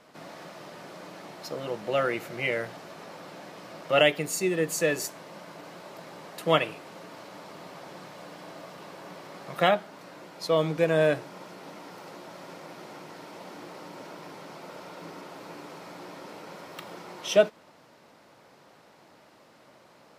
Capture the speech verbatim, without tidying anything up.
It's a little blurry from here. But I can see that it says twenty. Okay? So I'm going to shut